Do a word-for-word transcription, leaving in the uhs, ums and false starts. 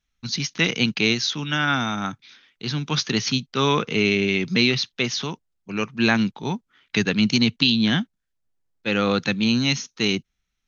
Consiste en que es una, es un postrecito eh, medio espeso, color blanco, que también tiene piña, pero también este